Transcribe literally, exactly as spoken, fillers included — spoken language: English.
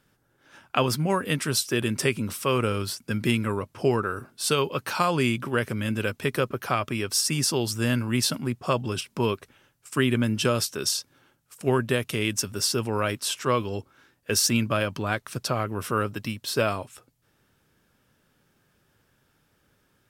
I was more interested in taking photos than being a reporter, so a colleague recommended I pick up a copy of Cecil's then recently published book, Freedom and Justice, Four Decades of the Civil Rights Struggle, as seen by a black photographer of the Deep South.